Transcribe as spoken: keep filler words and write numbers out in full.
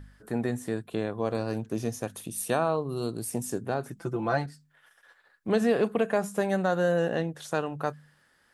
a tendência que é agora a inteligência artificial, a a ciência de dados e tudo mais. Mas eu, eu, por acaso tenho andado a, a interessar um bocado